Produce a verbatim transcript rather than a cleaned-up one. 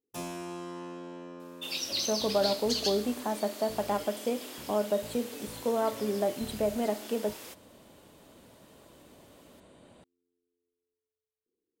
बच्चों को बड़ों को कोई भी खा सकता है फटाफट से। और बच्चे इसको आप लंच बैग में रख के